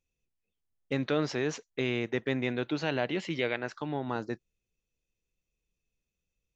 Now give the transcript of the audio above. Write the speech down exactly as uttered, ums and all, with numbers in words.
Entonces, eh, dependiendo de tu salario, si ya ganas como más de